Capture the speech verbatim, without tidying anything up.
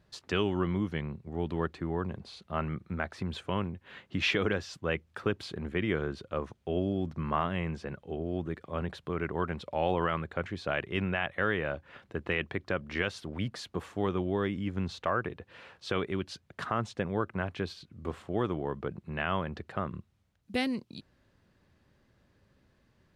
still removing World War Two ordnance. On Maxime's phone, he showed us like clips and videos of old mines and old like, unexploded ordnance all around the countryside in that area that they had picked up just weeks before the war even started. So it was constant work, not just before the war, but now and to come. Ben,